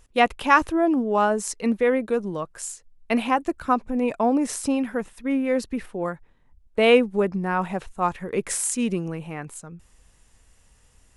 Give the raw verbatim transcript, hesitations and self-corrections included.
Yet Catherine was in very good looks, and had the company only seen her three years before, they would now have thought her exceedingly handsome.